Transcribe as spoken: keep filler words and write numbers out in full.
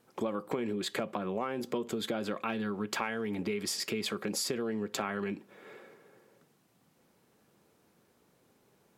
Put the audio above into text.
Glover Quinn, who was cut by the Lions. Both those guys are either retiring in Davis's case or considering retirement.